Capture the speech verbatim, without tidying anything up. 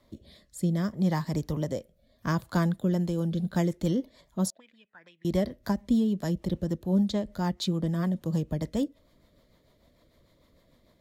சீனா நிராகரித்துள்ளது. ஆப்கான் குழந்தை ஒன்றின் கழுத்தில் ஆஸ்திரேலிய படை வீரர் கத்தியை வைத்திருப்பது போன்ற காட்சியுடனான புகைப்படத்தை